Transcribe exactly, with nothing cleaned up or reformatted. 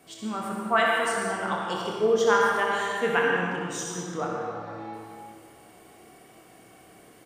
Nicht nur Verkäufer, sondern auch echte Botschafter für wandelnde Skulpturen.